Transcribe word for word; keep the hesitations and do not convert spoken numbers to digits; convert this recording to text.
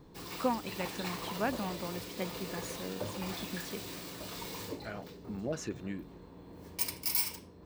Quand exactement, tu vois, dans dans l'hospitalité dans ce ce magnifique métier? Alors, moi, c'est venu